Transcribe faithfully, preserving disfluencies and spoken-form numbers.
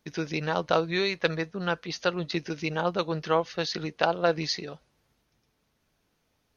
longitudinal d'àudio i també d'una pista longitudinal de control facilitant l'edició.